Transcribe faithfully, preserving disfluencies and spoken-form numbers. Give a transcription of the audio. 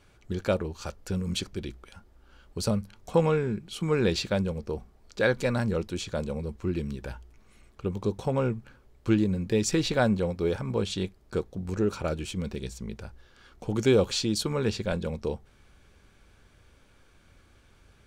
밀가루 같은 음식들이 있고요. 우선 콩을 이십사 시간 정도, 짧게는 한 열두 시간 정도 불립니다. 그러면 그 콩을 불리는데 세 시간 정도에 한 번씩 그 물을 갈아주시면 되겠습니다. 고기도 역시 이십사 시간 정도